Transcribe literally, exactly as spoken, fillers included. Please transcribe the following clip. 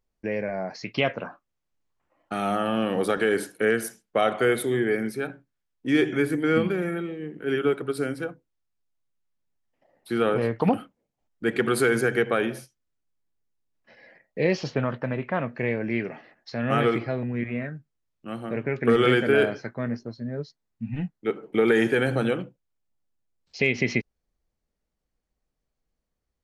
Él era psiquiatra. Ah, o sea que es, es parte de su vivencia. Y de- decime, ¿de dónde Mm. es el, el libro de qué procedencia? Sí, sabes. Eh, ¿cómo? ¿De qué procedencia, qué país? Es este norteamericano, creo, el libro. O sea, no Ah, me he lo, fijado muy bien, pero ajá. creo que la ¿Pero lo imprenta la leíste, sacó en Estados Unidos. Ujú. lo, lo leíste en español? Sí, sí, sí.